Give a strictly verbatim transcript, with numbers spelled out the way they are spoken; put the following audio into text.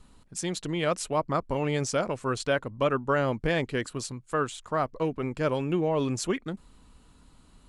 It seems to me I'd swap my pony and saddle for a stack of buttered brown pancakes with some first crop open kettle New Orleans sweetening.